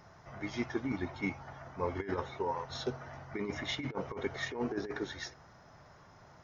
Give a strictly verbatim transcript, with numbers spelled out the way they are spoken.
Visite l'île qui, malgré l'affluence, bénéficie d'une protection des écosystèmes.